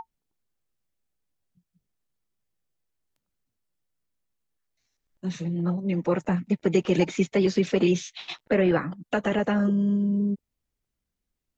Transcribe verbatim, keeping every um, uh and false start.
Pues, no me importa. Después de que él exista, yo soy feliz. Pero ahí va. Tataratán.